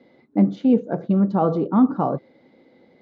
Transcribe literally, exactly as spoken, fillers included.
and Chief of Hematology Oncology